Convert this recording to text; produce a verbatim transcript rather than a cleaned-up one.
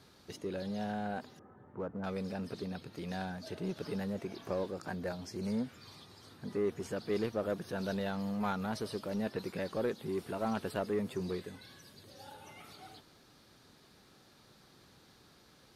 istilahnya buat ngawinkan betina-betina. Jadi betinanya dibawa ke kandang sini, nanti bisa pilih pakai pejantan yang mana sesukanya. Ada tiga ekor, di belakang ada satu yang jumbo itu.